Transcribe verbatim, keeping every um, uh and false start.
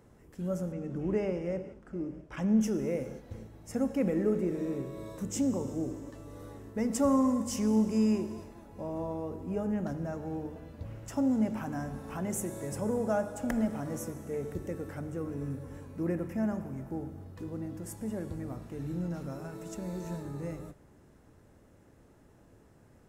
김광 선배님의 노래의 그 반주에 새롭게 멜로디를 붙인 거고, 맨 처음 지욱이 어, 이연을 만나고 첫눈에 반한, 반했을 때, 서로가 첫눈에 반했을 때 그때 그 감정을 노래로 표현한 곡이고, 이번엔 또 스페셜 앨범에 맞게 린 누나가 피처링 해주셨는데